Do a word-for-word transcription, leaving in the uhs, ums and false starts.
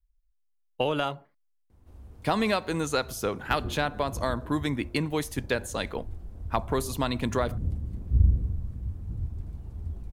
Hola. Coming up in this episode, how chatbots are improving the invoice to debt cycle, how process mining can drive